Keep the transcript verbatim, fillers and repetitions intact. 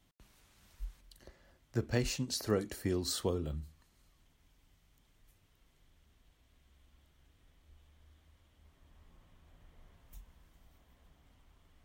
The patient's throat feels swollen.